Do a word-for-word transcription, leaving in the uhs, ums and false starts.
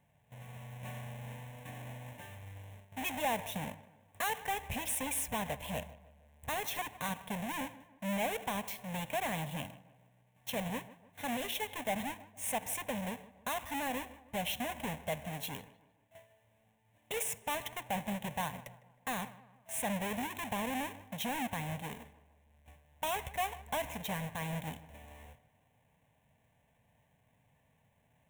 विद्यार्थियों, आपका फिर से स्वागत है। आज हम आपके लिए नए पाठ लेकर आए हैं। चलिए हमेशा की तरह सबसे पहले आप हमारे प्रश्नों के उत्तर दीजिए। इस पाठ को पढ़ने के बाद आप संबोधन के बारे में जान पाएंगे, पाठ का अर्थ जान पाएंगे।